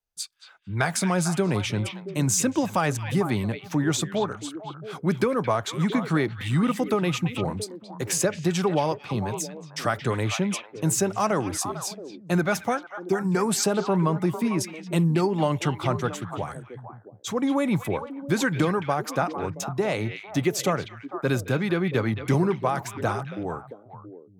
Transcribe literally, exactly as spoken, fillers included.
maximizes donations, and simplifies giving for your supporters. With DonorBox, you can create beautiful donation forms, accept digital wallet payments, track donations, and send auto receipts. And the best part? There are no setup or monthly fees and no long-term contracts required. So what are you waiting for? Visit donor box dot org today to get started. That is w w w dot donor box dot org.